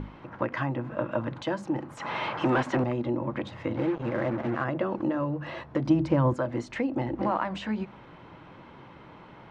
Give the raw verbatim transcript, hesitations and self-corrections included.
what kind of, of, of adjustments he must have made in order to fit in here. And, and I don't know the details of his treatment. Well, I'm sure you...